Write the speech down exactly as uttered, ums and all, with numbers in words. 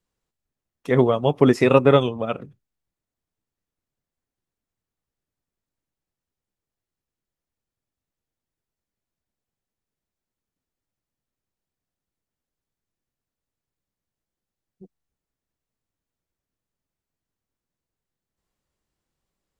Que jugamos policía y ratero en los barrios.